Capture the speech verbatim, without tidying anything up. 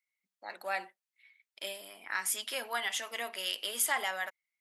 tal cual. Eh, así que bueno, yo creo que esa, la verdad,